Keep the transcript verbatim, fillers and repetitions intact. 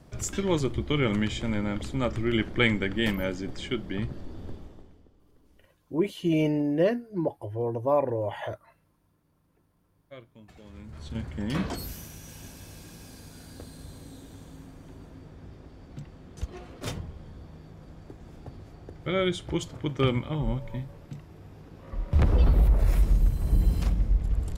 It still was a tutorial mission and I'm still not really playing the game as it should be. وكينن مقبول ذا الروح. Car components, okay. Where are you supposed to put them? Oh, okay.